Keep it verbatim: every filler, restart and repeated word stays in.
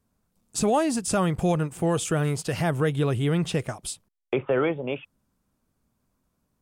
So why is it so important for Australians to have regular hearing checkups? If there is an issue